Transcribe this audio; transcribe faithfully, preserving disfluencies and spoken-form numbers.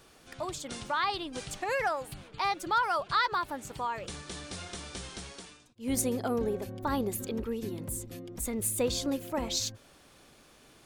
ocean riding with turtles. And tomorrow, I'm off on safari. Using only the finest ingredients, sensationally fresh,